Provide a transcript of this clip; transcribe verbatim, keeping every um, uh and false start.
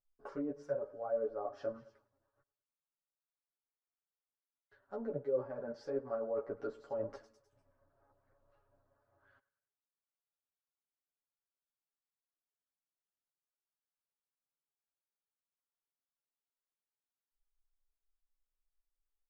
create set of wires option. I'm going to go ahead and save my work at this point.